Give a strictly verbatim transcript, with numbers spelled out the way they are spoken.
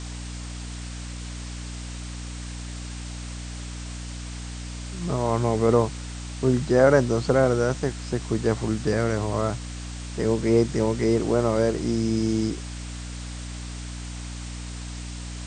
No, no, pero full chévere, entonces la verdad se, se escucha full chévere, joda. Tengo que ir, tengo que ir. Bueno, a ver, y